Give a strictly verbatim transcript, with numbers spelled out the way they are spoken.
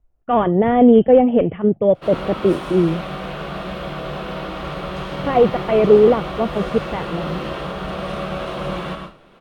ก่อนหน้านี้ก็ยังเห็นทำตัวปกติดีใครจะไปรู้หลักว่าเขาคิดแบบนั้น